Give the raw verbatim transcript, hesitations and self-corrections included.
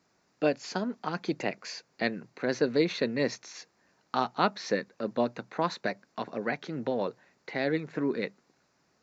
But some architects and preservationists are upset about the prospect of a wrecking ball tearing through it.